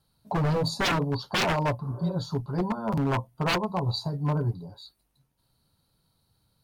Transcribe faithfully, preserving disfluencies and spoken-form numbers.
Comença a buscar a la propina suprema amb la prova de les set meravelles.